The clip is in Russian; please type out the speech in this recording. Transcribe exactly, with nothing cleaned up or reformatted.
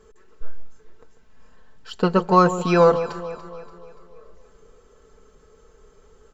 что такое фьорд